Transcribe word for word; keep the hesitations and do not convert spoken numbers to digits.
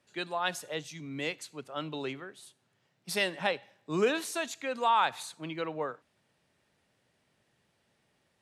good lives as you mix with unbelievers. He's saying, hey, live such good lives when you go to work.